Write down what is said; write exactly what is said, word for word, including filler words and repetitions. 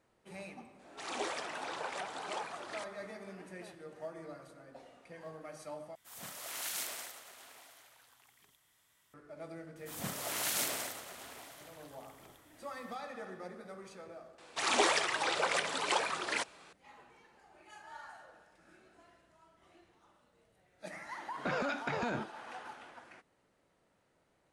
Came. I gave an invitation to a party last night. Came over my cell phone. Another invitation. I don't know why. So I invited everybody, but nobody showed up.